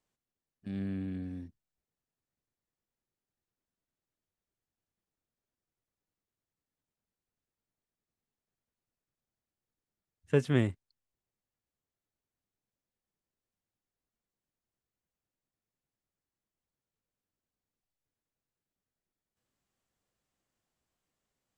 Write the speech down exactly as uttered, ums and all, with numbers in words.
हम्म। सच में।